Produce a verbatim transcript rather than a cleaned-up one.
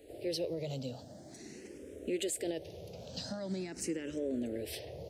Here's what we're gonna do. You're just gonna hurl me up through that hole in the roof.